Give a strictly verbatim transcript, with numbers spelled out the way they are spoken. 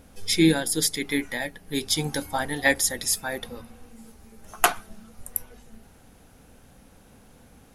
She also stated that reaching the final had satisfied her.